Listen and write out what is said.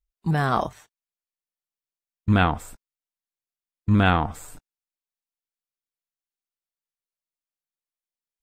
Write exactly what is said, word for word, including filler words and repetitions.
Mouth. Mouth. Mouth.